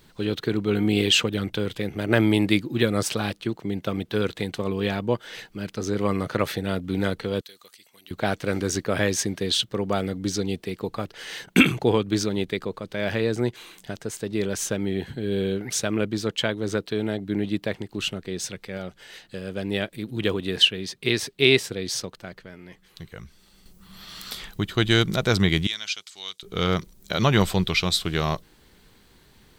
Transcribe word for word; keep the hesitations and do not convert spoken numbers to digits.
hogy ott körülbelül mi és hogyan történt, mert nem mindig ugyanazt látjuk, mint ami történt valójában, mert azért vannak rafinált bűnelkövetők, akik mondjuk átrendezik a helyszínt és próbálnak bizonyítékokat, kohott bizonyítékokat elhelyezni. Hát ezt egy éles szemű szemlebizottság vezetőnek, bűnügyi technikusnak észre kell vennie, úgy, ahogy észre is, ész, észre is szokták venni. Igen. Úgyhogy hát ez még egy ilyen eset volt. Nagyon fontos az, hogy a